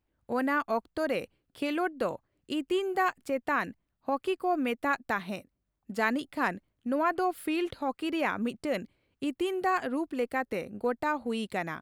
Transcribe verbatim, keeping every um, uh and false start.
ᱚᱱᱟ ᱚᱠᱛᱚ ᱨᱮ ᱠᱷᱮᱞᱚᱸᱰ ᱫᱚ ᱤᱛᱤᱧ ᱫᱟᱜ ᱪᱮᱛᱟᱱ ᱦᱚᱠᱤ ᱠᱚ ᱢᱮᱛᱟᱜ ᱛᱟᱦᱮᱸᱫ, ᱡᱟᱹᱱᱤᱡ ᱠᱷᱟᱱ ᱱᱚᱣᱟ ᱫᱚ ᱯᱷᱤᱞᱰ ᱦᱚᱠᱤ ᱨᱮᱭᱟᱜ ᱢᱤᱫᱴᱟᱝ ᱤᱛᱤᱧ ᱫᱟᱜ ᱨᱩᱯ ᱞᱮᱠᱟᱛᱮ ᱜᱚᱴᱟ ᱦᱩᱭ ᱠᱟᱱᱟ ᱾